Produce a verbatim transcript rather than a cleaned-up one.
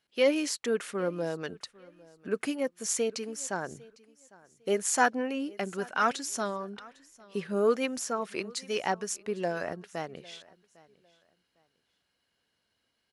Here he stood for a moment, looking at the setting sun. Then suddenly, and without a sound, he hurled himself into the abyss below and vanished.